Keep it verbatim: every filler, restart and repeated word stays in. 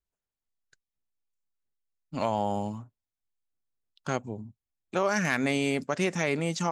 อ๋อครับผมแล้วอาหารในประเทศไทยนี่ชอบ